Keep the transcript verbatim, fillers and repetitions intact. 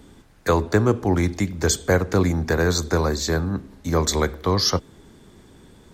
El tema polític desperta l'interès de la gent i els lectors